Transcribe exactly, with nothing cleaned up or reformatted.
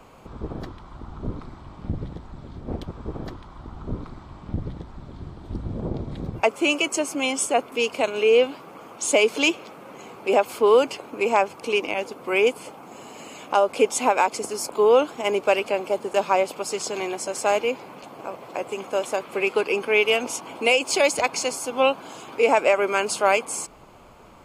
I think it just means that we can live safely. We have food, we have clean air to breathe. Our kids have access to school. Anybody can get to the highest position in a society. I think those are pretty good ingredients. Nature is accessible. We have every man's rights.